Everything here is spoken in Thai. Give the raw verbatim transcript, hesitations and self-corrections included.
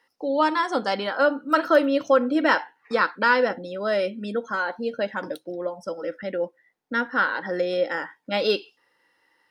กูว่าน่าสนใจดีนะเออมันเคยมีคนที่แบบอยากได้แบบนี้เว้ยมีลูกค้าที่เคยทำเดี๋ยวกูลองส่งเล็บให้ดูหน้าผาทะเลอ่ะไงอีก